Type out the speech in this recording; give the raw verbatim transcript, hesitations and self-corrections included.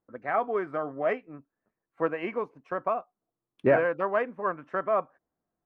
The Cowboys are waiting for the Eagles to trip up. Yeah, they're, they're waiting for them to trip up.